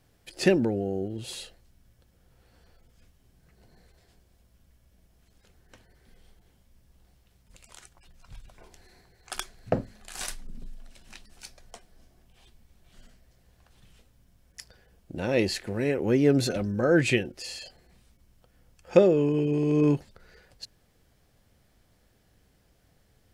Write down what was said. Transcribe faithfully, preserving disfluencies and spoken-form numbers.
Timberwolves. Nice. Grant Williams Emergent. Ho!